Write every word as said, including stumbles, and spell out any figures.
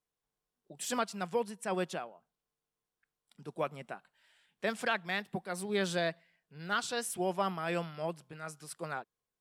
Utrzymać na wodzy całe ciało. Dokładnie tak. Ten fragment pokazuje, że nasze słowa mają moc, by nas doskonalić.